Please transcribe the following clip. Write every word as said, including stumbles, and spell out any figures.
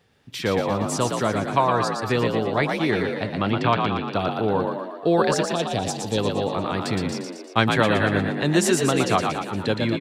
show on self-driving cars available right here at money talking dot org or as a podcast available on iTunes. I'm Charlie Herman, and this is Money Talking from W